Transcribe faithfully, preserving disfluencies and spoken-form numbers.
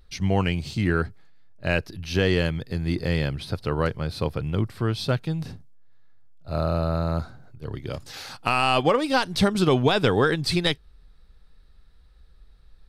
morning here at J M in the A M. Just have to write myself a note for a second. Uh, there we go. Uh, what do we got in terms of the weather? We're in Teaneck.